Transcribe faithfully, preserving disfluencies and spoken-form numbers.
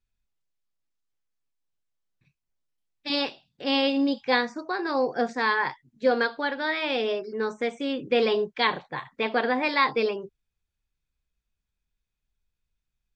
Eh, en mi caso, cuando, o sea, yo me acuerdo de, no sé si, de la Encarta. ¿Te acuerdas de la, de la